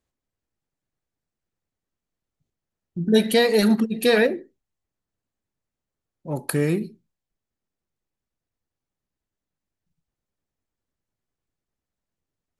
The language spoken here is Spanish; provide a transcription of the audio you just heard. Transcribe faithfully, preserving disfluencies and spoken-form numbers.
¿Un Play qué? ¿Es un Play qué, ve? Ok.